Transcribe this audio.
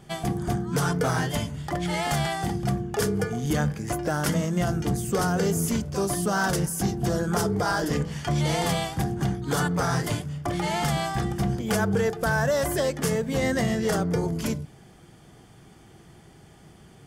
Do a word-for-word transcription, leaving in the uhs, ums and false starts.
más vale. Ya que está meneando suavecito, suavecito el más vale, más vale. Ya prepárese que viene de a poquito.